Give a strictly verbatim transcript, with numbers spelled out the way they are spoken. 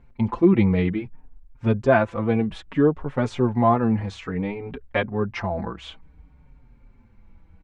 including, maybe, the death of an obscure professor of modern history named Edward Chalmers.